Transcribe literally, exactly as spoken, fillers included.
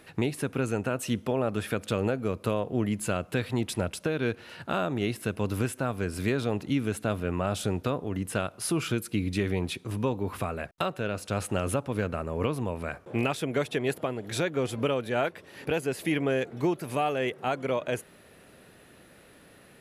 Miejsce prezentacji pola doświadczalnego to ulica Techniczna cztery, a miejsce pod wystawy zwierząt i wystawy maszyn to ulica Suszyckich dziewięć w Boguchwale. A teraz czas na zapowiadaną rozmowę. Naszym gościem jest pan Grzegorz Brodziak, prezes firmy Good Valley Agro S.